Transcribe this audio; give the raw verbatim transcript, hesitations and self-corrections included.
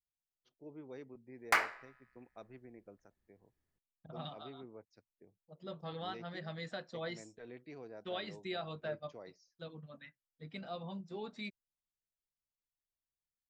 उसको भी वही बुद्धि दे रहे थे कि तुम अभी भी निकल सकते हो, तुम अभी भी हाँ, बच सकते हो। मतलब भगवान हमें लेकिन हमेशा एक चॉइस मेंटेलिटी हो जाता है चॉइस लोगों दिया का, होता है वही अपने, चॉइस। मतलब उन्होंने, लेकिन अब हम जो चीज